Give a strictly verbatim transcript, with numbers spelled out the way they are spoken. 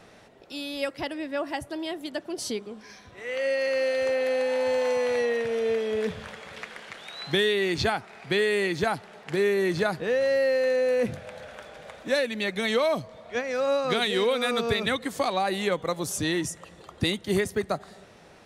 E eu quero viver o resto da minha vida contigo. E... Beija, beija, beija. E... E aí, Liminha, ganhou? Ganhou, ganhou, ganhou, né? Não tem nem o que falar aí, ó, pra vocês. Tem que respeitar.